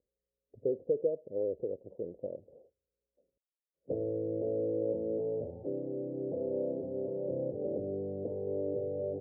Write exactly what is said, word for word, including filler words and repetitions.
The brakes pick up, and we're going to pick up some clean sound.